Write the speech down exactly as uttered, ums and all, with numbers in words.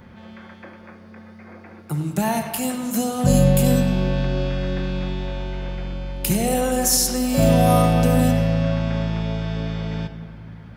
I'm back in the Lincoln, carelessly wandering